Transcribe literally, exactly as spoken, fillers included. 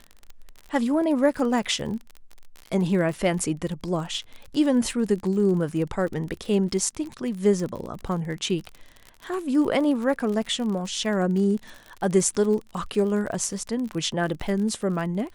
Have you any recollection?" And here I fancied that a blush, even through the gloom of the apartment, became distinctly visible upon her cheek. "Have you any recollection, mon cher ami, of this little ocular assistant which now depends from my neck?